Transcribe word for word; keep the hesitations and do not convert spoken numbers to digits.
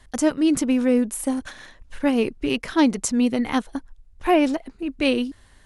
I don't mean to be rude, sir. Pray be kinder to me than ever. Pray let me be."